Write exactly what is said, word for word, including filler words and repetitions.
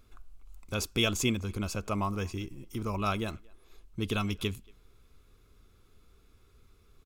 det här spelsinnet att kunna sätta de andra i, i bra lägen. Vilket han vilket